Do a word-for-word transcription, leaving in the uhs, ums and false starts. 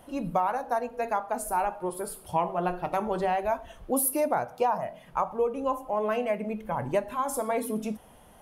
कि बारह तारीख तक आपका सारा प्रोसेस फॉर्म वाला खत्म हो जाएगा। उसके बाद क्या है, uploading of online admit card यथा समय सूचित